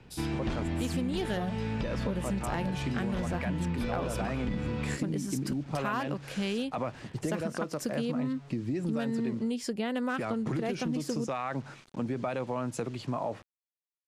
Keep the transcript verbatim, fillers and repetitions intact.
definiere, oder sind es eigentlich andere Sachen, die mich ausmachen? Und ist es total okay, aber ich denke, Sachen das abzugeben, gewesen die man sein zu dem, nicht so gerne macht ja, und vielleicht auch nicht so gut. Sozusagen. Und wir beide wollen uns ja wirklich mal auf